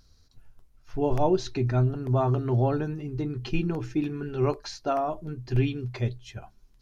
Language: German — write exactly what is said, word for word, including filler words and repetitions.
Vorausgegangen waren Rollen in den Kinofilmen "Rockstar" und "Dreamcatcher".